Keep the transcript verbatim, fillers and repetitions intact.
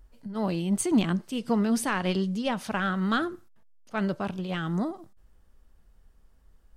noi insegnanti come usare il diaframma quando parliamo